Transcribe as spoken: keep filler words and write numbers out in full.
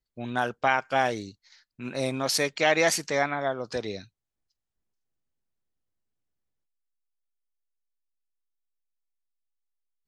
una alpaca y eh, no sé qué harías si te ganas la lotería.